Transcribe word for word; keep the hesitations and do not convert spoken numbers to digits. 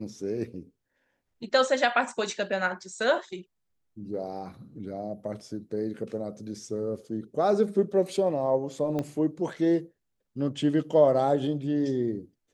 Não sei. Então, você já participou de campeonato de surf? Já, já participei de campeonato de surf. Quase fui profissional, só não fui porque não tive coragem de